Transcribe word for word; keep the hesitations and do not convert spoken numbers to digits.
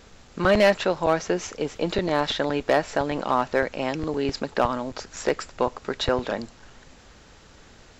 My Natural Horses is internationally best-selling author Anne Louise MacDonald's sixth book for children.